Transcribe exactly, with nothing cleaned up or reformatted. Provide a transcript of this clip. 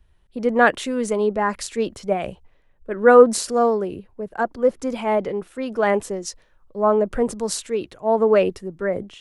He did not choose any back street today, but rode slowly, with uplifted head and free glances, along the principal street all the way to the bridge.